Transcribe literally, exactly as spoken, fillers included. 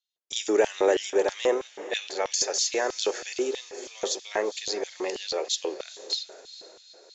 I durant l'alliberament, els alsacians oferiren flors blanques i vermelles als soldats.